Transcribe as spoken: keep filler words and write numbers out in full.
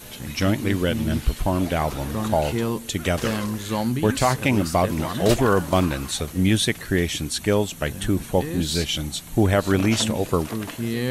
a jointly written and performed album called Together. We're talking about an overabundance of music creation skills by two folk musicians who have released over